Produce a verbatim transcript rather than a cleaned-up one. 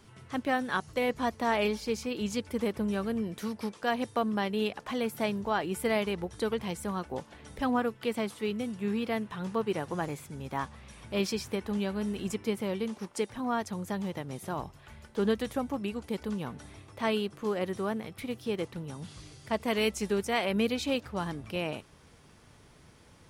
한편 압델 파타 엘시시 이집트 대통령은 두 국가 해법만이 팔레스타인과 이스라엘의 목적을 달성하고 평화롭게 살 수 있는 유일한 방법이라고 말했습니다. 엘시시 대통령은 이집트에서 열린 국제평화정상회담에서 도널드 트럼프 미국 대통령, 타이이프 에르도안 튀르키예 대통령, 카타르의 지도자 에미르 셰이크와 함께